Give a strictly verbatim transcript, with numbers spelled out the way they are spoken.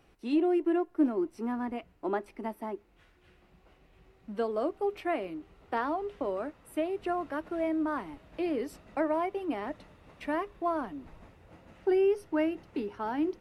黄色いブロックの内側でお待ちください。The local train bound for Seijo Gakuen Mae is arriving at track one. Please wait behind